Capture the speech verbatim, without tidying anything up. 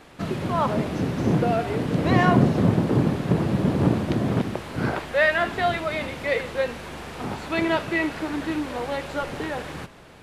Now, man, I'll tell you what you need to get. He's been swinging up game, coming in with my legs up there.